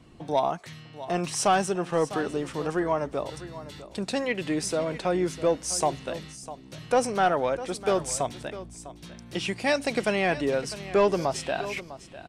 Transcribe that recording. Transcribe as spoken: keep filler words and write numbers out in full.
block and size it appropriately for whatever you want to build. Continue to do so until you've built something. Doesn't matter what, just build something. If you can't think of any ideas, build a mustache.